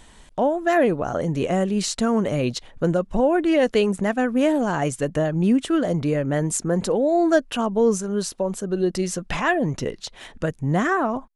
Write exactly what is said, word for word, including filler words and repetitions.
All very well in the early Stone Age, when the poor dear things never realized that their mutual endearments meant all the troubles and responsibilities of parentage. But now,